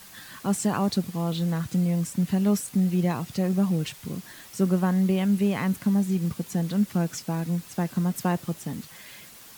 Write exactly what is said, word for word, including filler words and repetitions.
aus der Autobranche nach den jüngsten Verlusten wieder auf der Überholspur. So gewannen B M W eins Komma sieben Prozent und Volkswagen zwei Komma zwei Prozent.